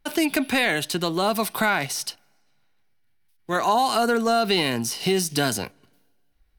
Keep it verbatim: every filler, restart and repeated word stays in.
Nothing compares to the love of Christ. Where all other love ends, his doesn't.